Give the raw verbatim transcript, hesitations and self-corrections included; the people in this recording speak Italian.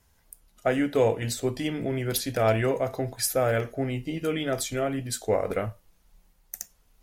Aiutò il suo team universitario a conquistare alcuni titoli nazionali di squadra.